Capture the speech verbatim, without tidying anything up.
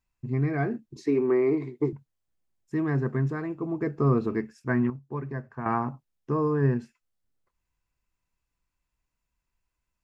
En general, sí me, sí me hace pensar en como que todo eso que extraño, porque acá todo es